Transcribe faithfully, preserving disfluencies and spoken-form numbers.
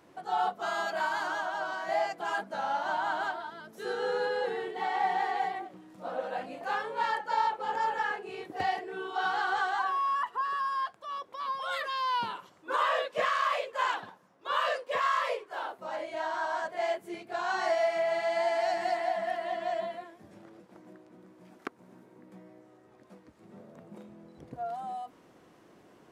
바다에 갔다 줄래 바라랑이 땅 갔다 바라랑이 페누아 또빠라 멀카이다 멀카이다 파야 데치카에